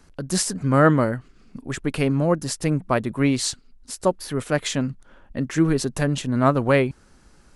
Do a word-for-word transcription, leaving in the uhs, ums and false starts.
A distant murmur, which became more distinct by degrees, stopped his reflection and drew his attention another way.